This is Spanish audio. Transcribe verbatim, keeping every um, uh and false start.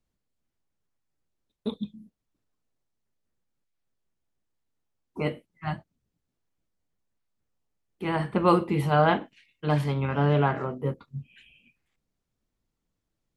Que- Quedaste bautizada la señora del arroz de atún.